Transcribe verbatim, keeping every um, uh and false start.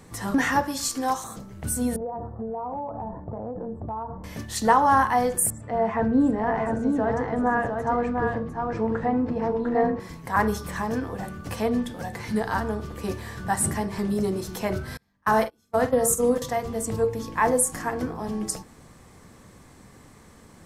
Dann habe ich noch sie sehr schlau erstellt, und zwar schlauer als äh, Hermine. Also sie sollte immer Zaubersprüche schon können, die Hermine gar nicht kann oder kennt oder keine Ahnung. Okay, was kann Hermine nicht kennen? Aber ich wollte das so gestalten, dass sie wirklich alles kann, und